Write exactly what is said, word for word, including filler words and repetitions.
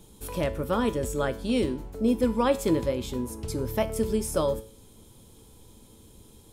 Healthcare providers like you need the right innovations to effectively solve